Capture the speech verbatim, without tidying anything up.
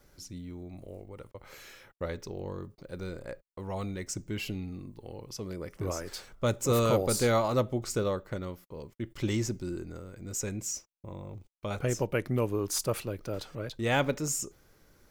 museum or whatever, right? Or at a around an exhibition or something like this. Right. But uh, but there are other books that are kind of uh, replaceable in a in a sense. Uh, but paperback novels, stuff like that, right? Yeah, but this